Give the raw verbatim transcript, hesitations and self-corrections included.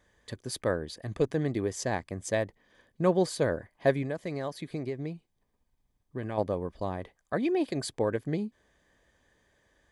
took the spurs, and put them into his sack, and said, "Noble sir, have you nothing else you can give me?" Rinaldo replied, "Are you making sport of me?"